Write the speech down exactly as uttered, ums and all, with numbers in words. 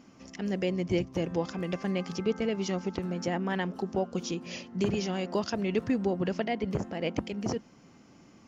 am na benn directeur boo xam ne dafa nekk ci biir télévision Futurs Médias maanaam ku bokk ci dirigeant yi koo xam ne depuis boobu dafa daal di disparaître kenn gisatu